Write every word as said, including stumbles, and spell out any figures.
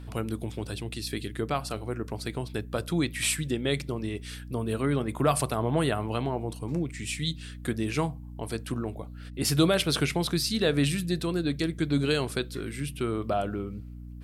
problème de confrontation qui se fait quelque part, c'est qu'en fait le plan séquence n'aide pas tout et tu suis des mecs dans des, dans des rues, dans des couloirs, enfin t'as un moment il y a un, vraiment un ventre mou où tu suis que des gens en fait tout le long quoi. Et c'est dommage parce que je pense que s'il avait juste détourné de quelques degrés en fait juste euh, bah le